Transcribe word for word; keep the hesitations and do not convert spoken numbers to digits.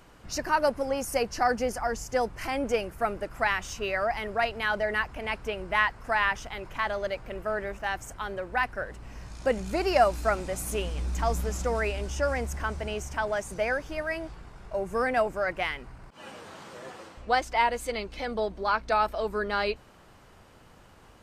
Chicago police say charges are still pending from the crash here, and right now they're not connecting that crash and catalytic converter thefts on the record. But video from the scene tells the story insurance companies tell us they're hearing over and over again. West Addison and Kimball blocked off overnight.